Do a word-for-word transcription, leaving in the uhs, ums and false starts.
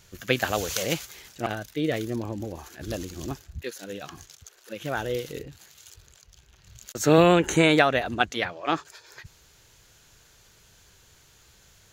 bây giờ là buổi thế đấy là tí đây nó mà không mua lần này nó tiếp sau đây ạ để các bạn đây số khen giao để mặt trèo đó